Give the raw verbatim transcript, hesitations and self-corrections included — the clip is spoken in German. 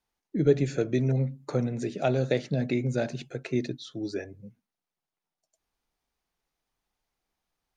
Über die Verbindung können sich alle Rechner gegenseitig Pakete zusenden.